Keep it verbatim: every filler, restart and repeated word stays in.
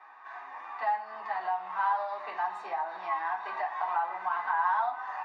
Dan dalam hal finansialnya tidak terlalu mahal.